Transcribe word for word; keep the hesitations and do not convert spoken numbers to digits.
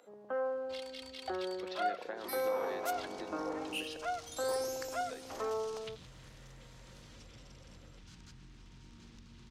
But he had found his iron and didn't want to miss it.